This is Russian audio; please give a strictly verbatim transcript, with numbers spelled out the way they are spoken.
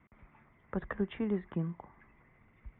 подключи лезгинку